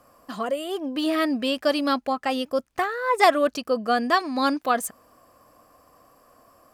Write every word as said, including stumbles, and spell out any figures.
हरेक बिहान बेकरीमा पकाइएको ताजा रोटीको गन्ध मन पर्छ।